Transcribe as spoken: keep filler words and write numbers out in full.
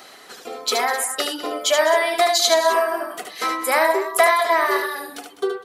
Just enjoy the show. Da da da.